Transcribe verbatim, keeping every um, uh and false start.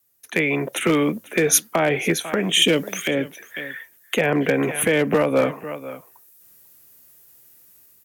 obtained through this by his friendship with Camden Fairbrother.